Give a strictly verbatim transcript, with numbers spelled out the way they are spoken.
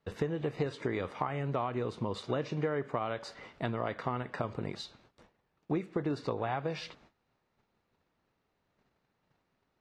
definitive history of high-end audio's most legendary products and their iconic companies. We've produced a lavish